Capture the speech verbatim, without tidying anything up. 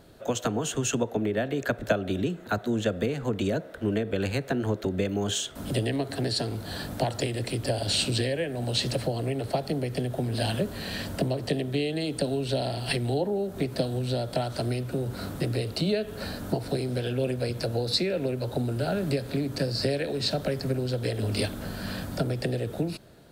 Costamos husuba comunidade capital dili atu usabe hodiak nune belehetan hotu bemos. Idane kanesang partida kita suzere no mosita foano ina fatin baitene comunidade. Tama itene bene ita usa aimoro, kita usa tratamento de betiak, ma foi in bele lori baita bosira, lori ba comunidade, dia ita zere o isa para ita usa bene hodiak. Tama itene recurso